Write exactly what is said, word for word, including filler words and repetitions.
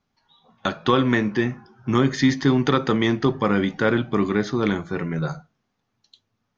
Actualmente, no existe un tratamiento para evitar el progreso de la enfermedad.